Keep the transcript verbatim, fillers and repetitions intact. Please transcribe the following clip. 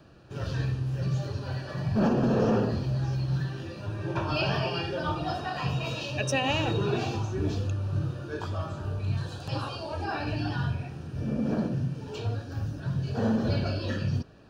अच्छा है।